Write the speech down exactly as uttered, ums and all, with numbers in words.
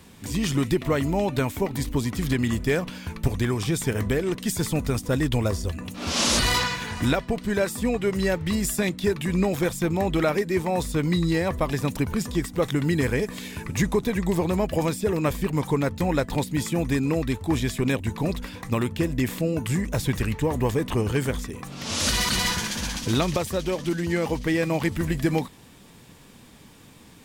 exige le déploiement d'un fort dispositif des militaires pour déloger ces rebelles qui se sont installés dans la zone. La population de Miabi s'inquiète du non-versement de la redevance minière par les entreprises qui exploitent le minerai. Du côté du gouvernement provincial, on affirme qu'on attend la transmission des noms des co-gestionnaires du compte dans lequel des fonds dus à ce territoire doivent être reversés. L'ambassadeur de l'Union européenne en République démocratique